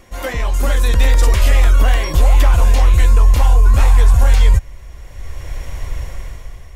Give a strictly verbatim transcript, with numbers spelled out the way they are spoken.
Bam, presidential campaign. Got 'em working the pole, niggas bringing